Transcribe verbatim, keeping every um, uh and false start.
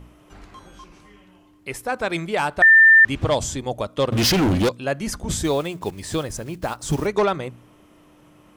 È stata rinviata di prossimo quattordici luglio la discussione in Commissione Sanità sul regolamento